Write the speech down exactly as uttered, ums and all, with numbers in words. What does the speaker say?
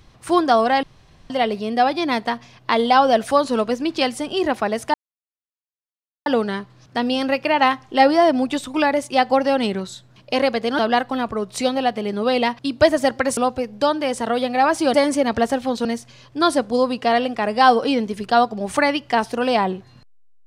fundadora de la leyenda vallenata, al lado de Alfonso López Michelsen y Rafael Escalona. También recreará la vida de muchos juglares y acordeoneros. R P T nos va a hablar con la producción de la telenovela y pese a ser preso López, donde desarrollan grabaciones en la Plaza Alfonsones, no se pudo ubicar al encargado, identificado como Freddy Castro Leal.